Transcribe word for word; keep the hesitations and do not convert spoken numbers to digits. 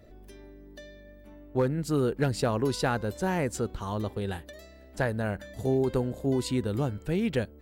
蚊子让小鹿吓得再次逃了回来，在那儿忽东忽西地乱飞着，